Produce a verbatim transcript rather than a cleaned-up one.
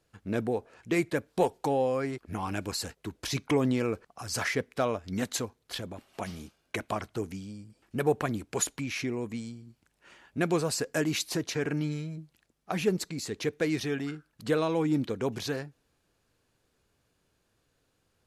nebo dejte pokoj, no a nebo se tu přiklonil a zašeptal něco třeba paní Kepartový, nebo paní Pospíšilový, nebo zase Elišce Černý a ženský se čepejřili, dělalo jim to dobře.